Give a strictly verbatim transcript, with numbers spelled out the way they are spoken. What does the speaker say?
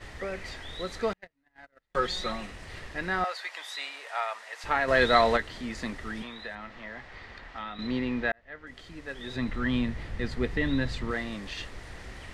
But let's go ahead and add our first zone. And now, as we can see, um, it's highlighted all our keys in green down here, um, meaning that every key that is in green is within this range.